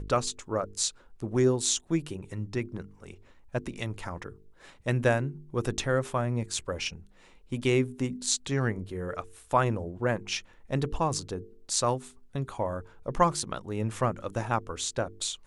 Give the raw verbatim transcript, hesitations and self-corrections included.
dust ruts, the wheels squeaking indignantly at the encounter. And then, with a terrifying expression, he gave the steering gear a final wrench and deposited self and car approximately in front of the Happer steps.